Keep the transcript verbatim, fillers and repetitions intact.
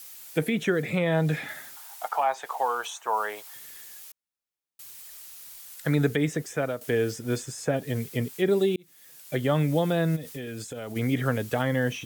The feature at hand, a classic horror story. I mean, the basic setup is this is set in, in Italy. A young woman is, uh, we meet her in a diner. She